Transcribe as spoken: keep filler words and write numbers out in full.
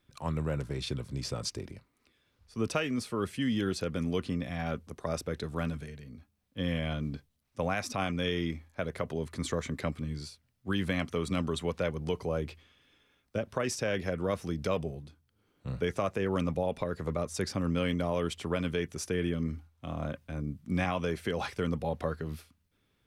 on the renovation of Nissan Stadium? So the Titans for a few years have been looking at the prospect of renovating. And the last time they had a couple of construction companies revamp those numbers, what that would look like, that price tag had roughly doubled. Hmm. They thought they were in the ballpark of about six hundred million dollars to renovate the stadium. Uh, and now they feel like they're in the ballpark of